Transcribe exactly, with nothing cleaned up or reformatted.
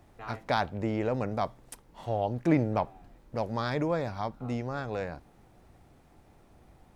อากาศดีแล้วเหมือนแบบหอมกลิ่นแบบดอกไม้ด้วยครับดีมากเลยอ่ะ